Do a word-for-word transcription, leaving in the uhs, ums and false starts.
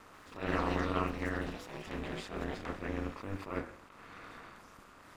I know we're down here, just thinking there's something in the clean fight.